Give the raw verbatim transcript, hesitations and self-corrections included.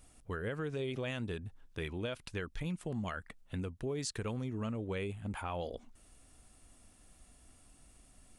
Wherever they landed, they left their painful mark, and the boys could only run away and howl.